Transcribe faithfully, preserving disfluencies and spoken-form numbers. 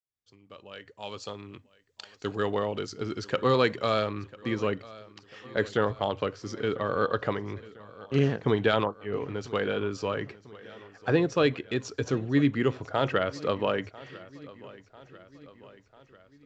but like all of a sudden the real world is is, is or like um these like external conflicts is, is, are are coming yeah. coming down on you in this way that is like, I think it's like it's it's a really beautiful contrast of like